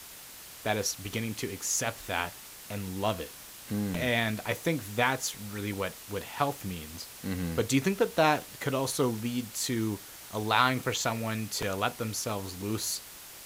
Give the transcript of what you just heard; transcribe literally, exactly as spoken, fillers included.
that is beginning to accept that and love it. Mm. And I think that's really what, what health means. Mm-hmm. But do you think that that could also lead to allowing for someone to let themselves loose